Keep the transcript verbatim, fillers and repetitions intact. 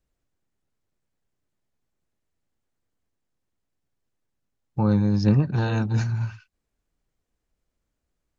我人呃